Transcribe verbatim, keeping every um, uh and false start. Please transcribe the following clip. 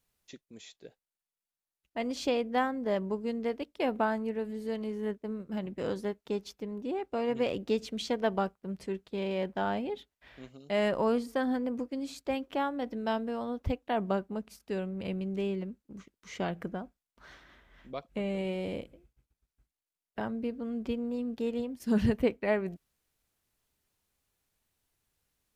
çıkmıştı. Hani şeyden de bugün dedik ya ben Eurovision izledim hani bir özet geçtim diye böyle Hı bir hı, geçmişe de baktım Türkiye'ye dair. hı hı. Ee, o yüzden hani bugün hiç denk gelmedim. Ben bir ona tekrar bakmak istiyorum. Emin değilim bu, bu şarkıdan. Bak bakalım. Ee, Ben bir bunu dinleyeyim geleyim sonra tekrar bir